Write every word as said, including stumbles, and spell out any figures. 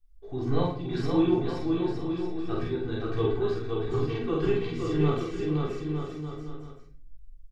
Узнал тебе свою, свою, свою, ответ на этот вопрос, звучит в отрывке семнадцать, семнадцать, семнадцать.